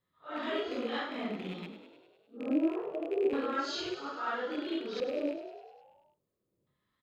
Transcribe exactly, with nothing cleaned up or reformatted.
और हरी चूड़ियां पहनते हैं। भगवान शिव और पार्वती की पूजा